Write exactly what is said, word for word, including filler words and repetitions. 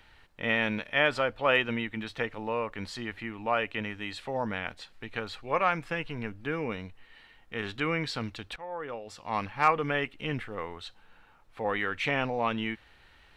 And as I play them, you can just take a look and see if you like any of these formats, because what I'm thinking of doing is doing some tutorials on how to make intros for your channel on YouTube.